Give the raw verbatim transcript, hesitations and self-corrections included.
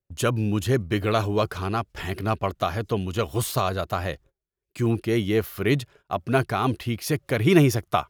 جب مجھے بگڑا ہوا کھانا پھینکنا پڑتا ہے تو مجھے غصہ آ جاتا ہے کیونکہ یہ فریج اپنا کام ٹھیک سے کر ہی نہیں سکتا۔